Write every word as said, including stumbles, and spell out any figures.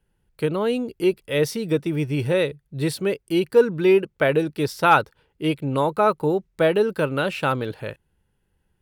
Canoeing एक ऐसी गतिविधि है जिसमें एकल ब्लेड पैडल के साथ एक नौका को पैडल करना शामिल है।